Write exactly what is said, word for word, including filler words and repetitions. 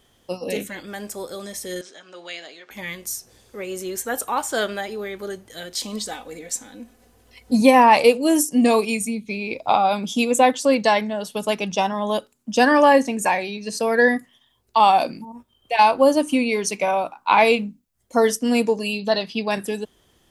Absolutely. different mental illnesses and the way that your parents raise you. So that's awesome that you were able to uh, change that with your son. Yeah, it was no easy feat. Um, he was actually diagnosed with like a general generalized anxiety disorder. Um, that was a few years ago. I personally believe that if he went through the